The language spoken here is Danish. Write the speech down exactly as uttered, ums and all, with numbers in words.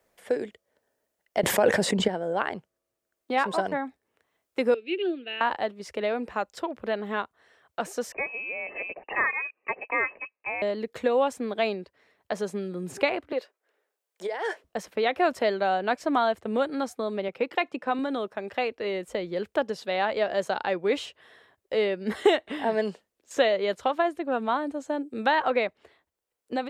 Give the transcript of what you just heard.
følt, at folk har synes, jeg har været i vejen. Ja, okay. Sådan. Det kan jo i virkeligheden være, at vi skal lave en part to på den her, og så skal øh, lidt klogere sådan rent, altså sådan videnskabeligt. Ja. Altså, for jeg kan jo tale dig nok så meget efter munden og sådan noget, men jeg kan ikke rigtig komme med noget konkret øh, til at hjælpe dig, desværre. Jeg, altså, I wish. Øhm, Amen. Så jeg tror faktisk, det kunne være meget interessant. Hvad? Okay. Når vi